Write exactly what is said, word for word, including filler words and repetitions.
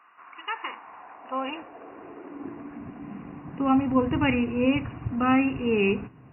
ঠিক আছে? ধরি তো আমি বলতে পারি এক্স বাই এ